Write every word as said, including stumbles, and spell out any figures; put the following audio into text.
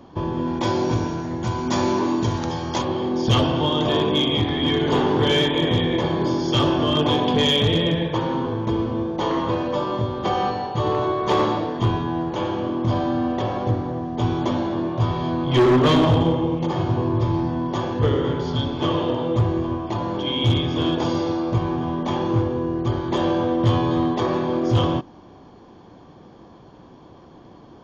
Someone to hear your prayers, someone to care. Your own personal Jesus. Some